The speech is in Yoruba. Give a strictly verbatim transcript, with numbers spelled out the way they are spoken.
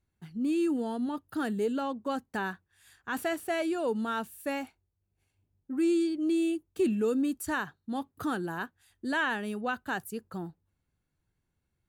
Ní ìwọ̀n mọ́kànlélọ́gọ́ta, afẹ́fẹ́ yóò máa fẹ́ rí ní kìlómítà mọ́kànlá láàárín wákàtí kan.